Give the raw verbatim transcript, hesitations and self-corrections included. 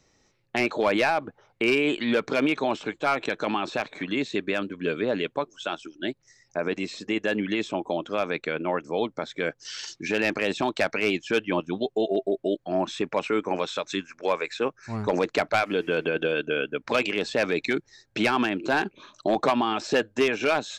incroyable. Et le premier constructeur qui a commencé à reculer, c'est B M W. À l'époque, vous vous en souvenez, avait décidé d'annuler son contrat avec euh, Northvolt parce que j'ai l'impression qu'après étude, ils ont dit oh, « Oh, oh, oh, on c'est pas sûr qu'on va sortir du bois avec ça, ouais. qu'on va être capable de, de, de, de, de progresser avec eux. » Puis en même temps, on commençait déjà